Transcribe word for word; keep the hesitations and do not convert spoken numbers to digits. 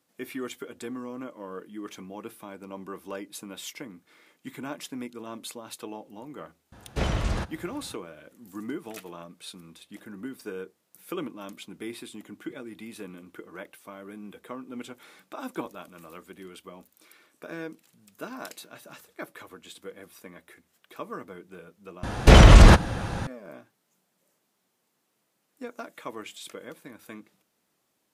If you were to put a dimmer on it, or you were to modify the number of lights in this string, you can actually make the lamps last a lot longer. You can also uh, remove all the lamps, and you can remove the filament lamps and the bases, and you can put L E Ds in and put a rectifier in, a current limiter, but I've got that in another video as well. But um, that, I, th I think I've covered just about everything I could cover about the, the lamp. Yeah. Yeah, that covers just about everything, I think.